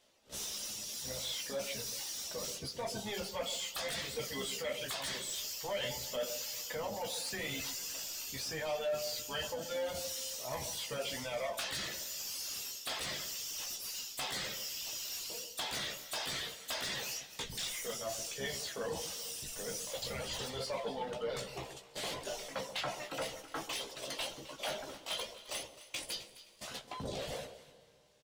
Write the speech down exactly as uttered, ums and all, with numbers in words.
I'm going to stretch it. This doesn't need as much stretching as if you were stretching on these springs, but you can almost see, you see how that's wrinkled there? I'm stretching that up. Sure enough, it came through. Good. I'm going to turn this up a little bit.